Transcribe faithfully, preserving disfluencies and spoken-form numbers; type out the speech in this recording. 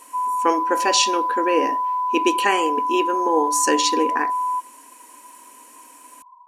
From professional career, he became even more socially active.